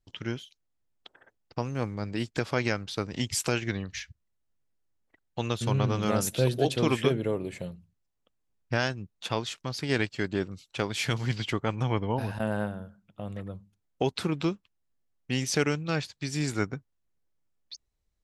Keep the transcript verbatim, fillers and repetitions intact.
Oturuyoruz. Tanımıyorum ben de. İlk defa gelmiş zaten. İlk staj günüymüş. Onu da sonradan Hmm, yani öğrendik. İşte stajda çalışıyor oturdu. biri orada şu an. Yani çalışması gerekiyor diyelim. Çalışıyor muydu çok anlamadım ama. Ha, anladım. Oturdu. Bilgisayar önünü açtı. Bizi izledi.